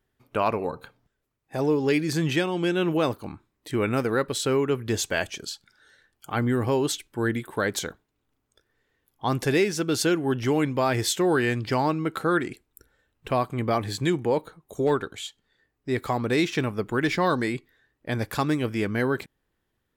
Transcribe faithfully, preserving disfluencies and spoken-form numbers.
dot org. Hello, ladies and gentlemen, and welcome to another episode of Dispatches. I'm your host, Brady Kreitzer. On today's episode, we're joined by historian John McCurdy, talking about his new book, Quarters, the Accommodation of the British Army and the Coming of the American.